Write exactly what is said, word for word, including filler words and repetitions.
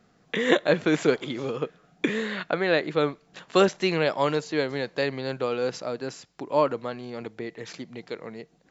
I feel so evil I mean like if I'm first thing right honestly I win a ten million dollars I'll just put all the money on the bed and sleep naked on it